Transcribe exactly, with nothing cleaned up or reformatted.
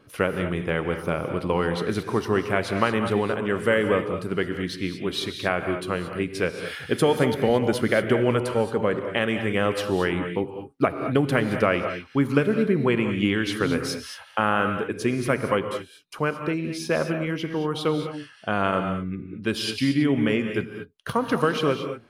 threatening me there with uh, with lawyers is, of course, Rory Cashin. My name's Owen, and you're very welcome to the Big Reviewski with Chicago Town Pizza. It's all things Bond this week. I don't want to talk about anything else, Rory, but like, no time to die. We've literally been waiting years for this, and it seems like about twenty-seven years ago or so, um, the studio made the controversial